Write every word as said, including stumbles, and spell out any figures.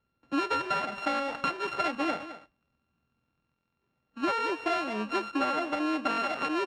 You didn't say, you said it. You didn't say, just smile when you do it.